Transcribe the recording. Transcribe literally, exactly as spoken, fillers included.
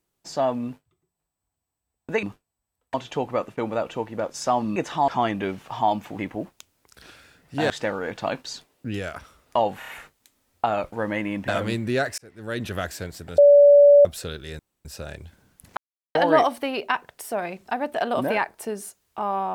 some... I think it's hard to talk about the film without talking about some... It's hard kind of harmful people. Yeah. Uh, stereotypes. Yeah. Of uh, Romanian people. I mean, the accent, the range of accents in this is absolutely insane. A lot of the act... Sorry. I read that a lot of no. the actors are...